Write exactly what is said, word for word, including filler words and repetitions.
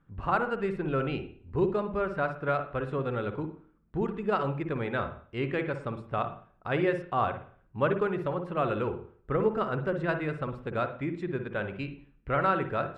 భారతదేశంలోని భూకంప శాస్త్ర పరిశోధనలకు పూర్తిగా అంకితమైన ఏకైక సంస్థ ఐఎస్ఆర్ మరికొన్ని సంవత్సరాలలో ప్రముఖ అంతర్జాతీయ సంస్థగా తీర్చిదిద్దడానికి ప్రణాళిక